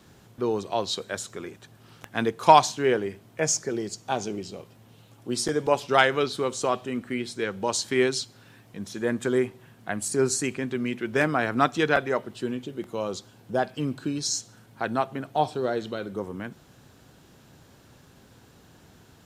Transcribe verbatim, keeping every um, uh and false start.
those also escalate. And the cost really escalates as a result. We see the bus drivers who have sought to increase their bus fares. Incidentally, I'm still seeking to meet with them. I have not yet had the opportunity because that increase had not been authorized by the government.